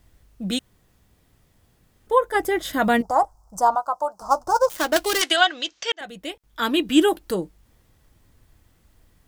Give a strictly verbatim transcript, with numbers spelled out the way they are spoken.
কাপড় কাচার সাবানটা জামা কাপড় ধবধবে সাদা করে দেওয়ার মিথ্যে দাবিতে আমি বিরক্ত।